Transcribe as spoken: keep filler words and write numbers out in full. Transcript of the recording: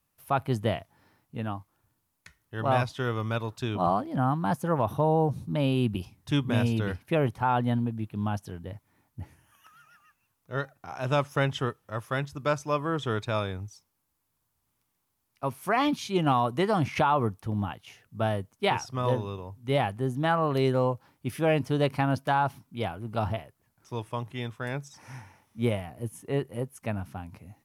fuck is that? You know. You're well, a master of a metal tube. Well, you know, I'm master of a hole, maybe. Tube maybe. master. If you're Italian, maybe you can master that. Or, I thought French are, are French the best lovers or Italians? Oh, French, you know, they don't shower too much, but yeah. They smell a little. Yeah, they smell a little. If you're into that kind of stuff, yeah, go ahead. It's a little funky in France? Yeah, it's it, it's kind of funky.